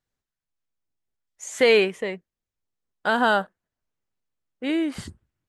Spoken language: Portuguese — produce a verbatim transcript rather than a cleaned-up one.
Sei, sei. Aham. Ixi.